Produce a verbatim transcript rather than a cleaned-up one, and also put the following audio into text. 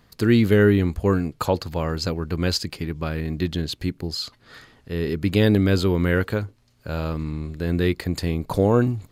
three very important cultivars that were domesticated by indigenous peoples. It began in Mesoamerica. Um, then they contain corn,